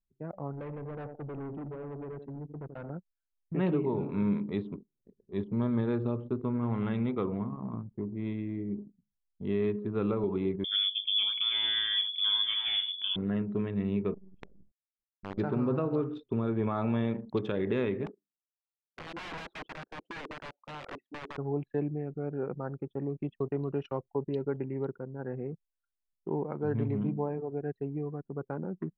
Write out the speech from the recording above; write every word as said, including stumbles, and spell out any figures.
क्या ऑनलाइन अगर आपको डिलीवरी बॉय वगैरह चाहिए तो बताना, नहीं क्योंकि देखो, अ, उम, इस इसमें मेरे हिसाब से तो मैं ऑनलाइन नहीं करूँगा, क्योंकि ये चीज़ अलग हो गई है। क्योंकि ऑनलाइन तो मैं नहीं करूँगा। कि अच्छा तुम हाँ बताओ, हाँ। कुछ तुम्हारे दिमाग में कुछ आइडिया है क्या? अगर होलसेल में, अगर मान के चलो कि छोटे मोटे शॉप को भी अगर डिलीवर करना रहे, तो अगर हम्म डिलीवरी हम्म। बॉय वगैरह चाहिए होगा तो बताना,